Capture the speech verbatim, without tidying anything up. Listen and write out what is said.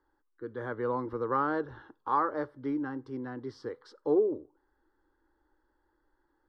Good to have you along for the ride. R F D nineteen ninety-six. Oh,